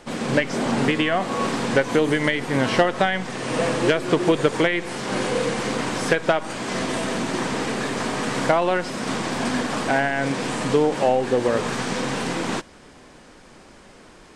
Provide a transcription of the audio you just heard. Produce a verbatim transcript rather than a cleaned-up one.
next video that will be made in a short time, just to put the plates, set up colors and do all the work.